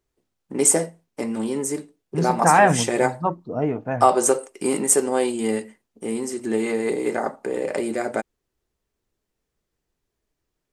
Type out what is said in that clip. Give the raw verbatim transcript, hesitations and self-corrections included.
نسى انه ينزل نسي يلعب مع اصحابه في التعامل الشارع. بالظبط، ايوه اه فاهم. بالظبط، ي- نسى ان هو ي- ينزل ي- يلعب اي لعبة